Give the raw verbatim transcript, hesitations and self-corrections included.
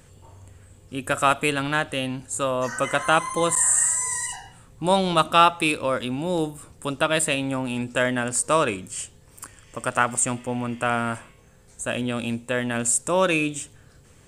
Ika-copy lang natin. So, pagkatapos mong makopy or i-move, punta kayo sa inyong internal storage. Pagkatapos yung pumunta sa inyong internal storage,